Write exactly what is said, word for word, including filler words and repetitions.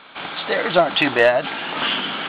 Stairs aren't too bad.